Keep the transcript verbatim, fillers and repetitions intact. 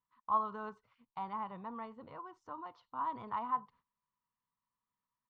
all of those, and I had to memorize them. It was so much fun, and I had